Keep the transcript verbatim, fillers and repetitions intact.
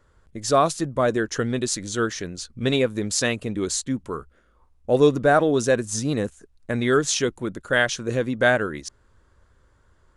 Exhausted by their tremendous exertions, many of them sank into a stupor, although the battle was at its zenith, and the earth shook with the crash of the heavy batteries.